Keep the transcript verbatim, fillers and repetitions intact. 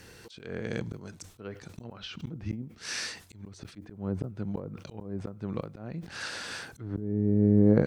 שבאמת פרק ממש מדהים, אם לא צפיתם או האזנתם, או האזנתם לו עדיין, ו...